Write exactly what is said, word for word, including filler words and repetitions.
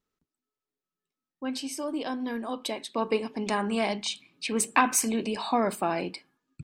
When she saw the unknown object bobbing up and down the edge, she was absolutely horrified.